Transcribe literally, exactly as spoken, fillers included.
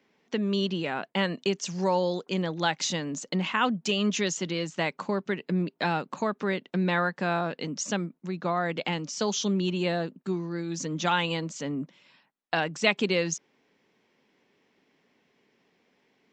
the media and its role in elections and how dangerous it is that corporate uh, corporate America in some regard and social media gurus and giants and uh, executives